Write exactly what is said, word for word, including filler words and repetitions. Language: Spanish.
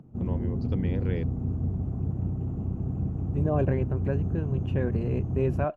No, me gusta también el reggaetón. Sí, no, el reggaetón clásico es muy chévere. De, de esa,